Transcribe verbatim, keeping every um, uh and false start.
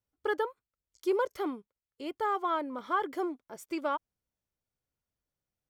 लाभप्रदम्? किमर्थम्? एतावान् महार्घम् अस्ति वा?